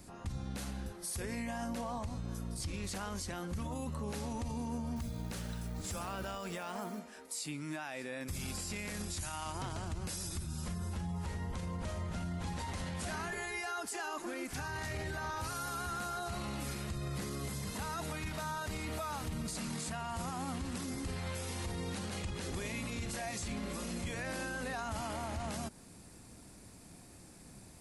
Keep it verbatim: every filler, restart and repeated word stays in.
虽然我饥肠想入骨，抓到痒，亲爱的你先尝。家人要嫁回太郎，他会把你放心上，为你摘星风月亮。